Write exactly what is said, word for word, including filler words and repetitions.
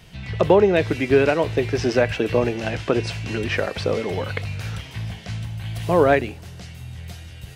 A boning knife would be good. I don't think this is actually a boning knife, but it's really sharp, so it'll work. Alrighty.